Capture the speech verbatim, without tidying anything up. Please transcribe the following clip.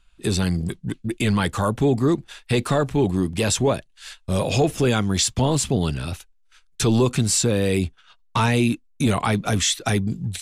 is I'm in my carpool group. Hey, carpool group, guess what? Uh, hopefully I'm responsible enough to look and say, I, you know, I, I've, I'm